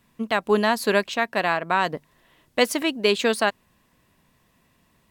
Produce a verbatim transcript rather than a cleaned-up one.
टापूना सुरक्षा करार बाद પેસિફિક દેશો સાથે